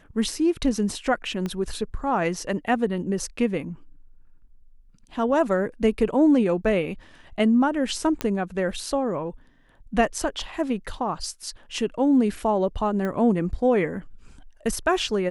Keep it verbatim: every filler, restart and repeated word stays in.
received his instructions with surprise and evident misgiving. However, they could only obey, and mutter something of their sorrow, that such heavy costs should only fall upon their own employer, especially